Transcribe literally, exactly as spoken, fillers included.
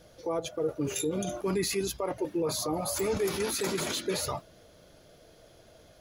adequados para consumo, fornecidos para a população sem o devido serviço de inspeção.